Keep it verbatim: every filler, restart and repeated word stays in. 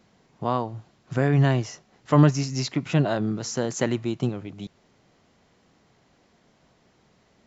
Wow, very nice. From this description, I'm salivating already.